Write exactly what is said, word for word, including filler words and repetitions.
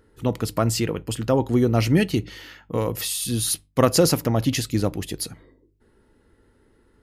кнопка «Спонсировать». После того, как вы ее нажмете, процесс автоматически запустится.